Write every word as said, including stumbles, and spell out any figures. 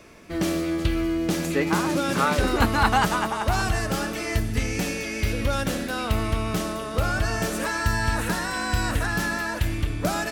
Say hi. Hi.